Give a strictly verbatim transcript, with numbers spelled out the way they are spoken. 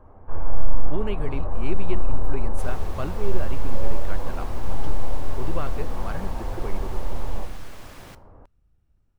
பூனைகளில் avian influenza பல்வேறு அறிகுறிகளை காட்டலாம் மற்றும் பொதுவாக மரணத்திற்கு வழிவகுக்கும்.